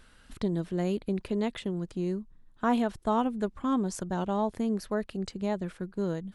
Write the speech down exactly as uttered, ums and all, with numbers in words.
Often of late, in connection with you, I have thought of the promise about all things working together for good.